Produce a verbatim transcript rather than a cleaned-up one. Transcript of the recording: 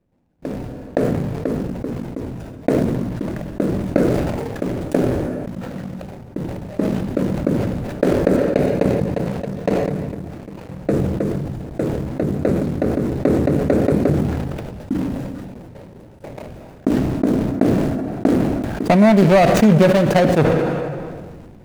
I'm going to draw two different types of